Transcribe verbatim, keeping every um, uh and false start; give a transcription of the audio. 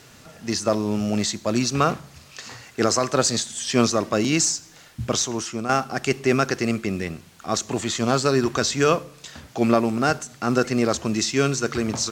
des del municipalisme i les altres institucions del país per solucionar aquest tema que tenim pendent. Els professionals de l'educació, com l'alumnat, han de tenir les condicions de climatització